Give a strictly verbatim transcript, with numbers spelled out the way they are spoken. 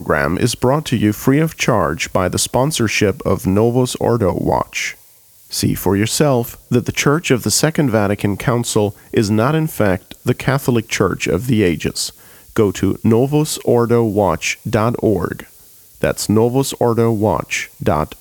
program is brought to you free of charge by the sponsorship of Novus Ordo Watch. See for yourself that the Church of the Second Vatican Council is not in fact the Catholic Church of the ages. Go to novus ordo watch dot org. That's novus ordo watch dot